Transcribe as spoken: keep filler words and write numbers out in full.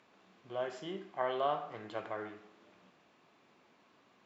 Blaise Arla and Jabari